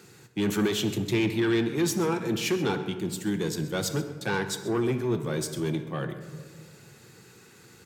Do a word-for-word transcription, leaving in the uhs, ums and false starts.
The information contained herein is not and should not be construed as investment, tax, or legal advice to any party.